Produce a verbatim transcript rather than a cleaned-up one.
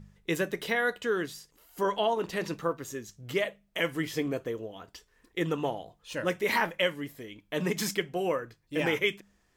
is that the characters, for all intents and purposes, get everything that they want in the mall. Sure. Like, they have everything, and they just get bored, yeah. and they hate